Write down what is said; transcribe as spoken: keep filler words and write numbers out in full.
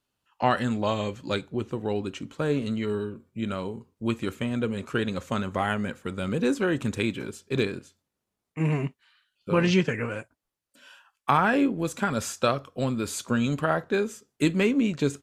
are in love like with the role that you play, and you're, you know, with your fandom and creating a fun environment for them, it is very contagious. It is. Mm-hmm. So, what did you think of it? I was kind of stuck on the scream practice. It made me just